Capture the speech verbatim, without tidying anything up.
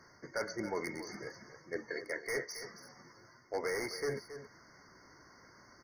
estats d'immobilisme, mentre que aquests obeeixen